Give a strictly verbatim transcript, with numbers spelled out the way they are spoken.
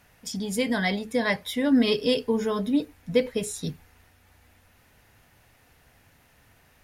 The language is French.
Utilisé dans la littérature mais est aujourd'hui déprécié.